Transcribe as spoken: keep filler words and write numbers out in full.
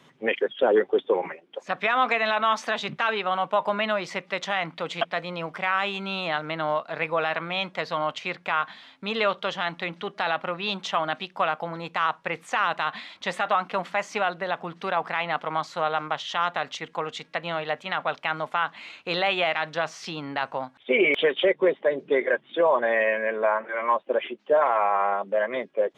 necessario in questo momento. Sappiamo che nella nostra città vivono poco meno di settecento cittadini ucraini, almeno regolarmente, sono circa milleottocento in tutta la provincia, una piccola comunità apprezzata. C'è stato anche un festival della cultura ucraina promosso dall'ambasciata al Circolo Cittadino di Latina qualche anno fa e lei era già sindaco. Sì, c'è, c'è questa integrazione nella, nella nostra città, veramente